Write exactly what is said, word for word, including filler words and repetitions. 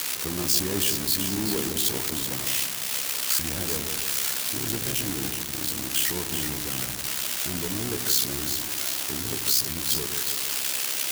pronunciations, he knew what he was talking about. He had a, he was a visionary, he was an extraordinary guy. And the lyrics, man, the lyrics that he took,